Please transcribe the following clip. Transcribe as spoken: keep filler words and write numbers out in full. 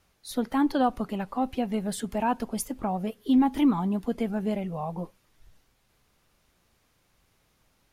Soltanto dopo che la coppia aveva superato queste prove il matrimonio poteva avere luogo.